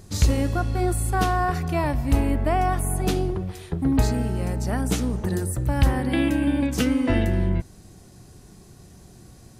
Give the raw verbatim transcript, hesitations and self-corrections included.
Chego a pensar que a vida é assim, um dia de azul transparente.